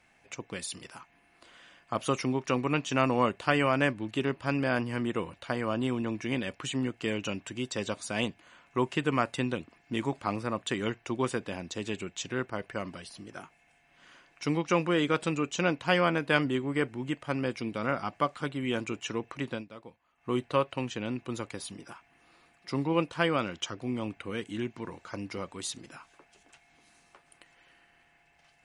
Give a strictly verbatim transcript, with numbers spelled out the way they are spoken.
촉구했습니다. 앞서 중국 정부는 지난 오월 타이완에 무기를 판매한 혐의로 타이완이 운용 중인 에프 십육 계열 전투기 제작사인 록히드 마틴 등 미국 방산업체 열두 곳에 대한 제재 조치를 발표한 바 있습니다. 중국 정부의 이 같은 조치는 타이완에 대한 미국의 무기 판매 중단을 압박하기 위한 조치로 풀이된다고 로이터 통신은 분석했습니다. 중국은 타이완을 자국 영토의 일부로 간주하고 있습니다.